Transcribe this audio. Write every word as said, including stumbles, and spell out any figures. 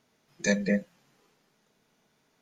Then, then.